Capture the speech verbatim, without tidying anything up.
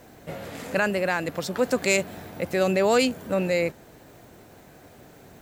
Grande, grande. Por supuesto que este, donde voy, donde